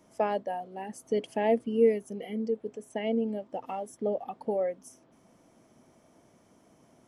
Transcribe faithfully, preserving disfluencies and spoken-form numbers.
Fada lasted five years and ended with the signing of the Oslo Accords.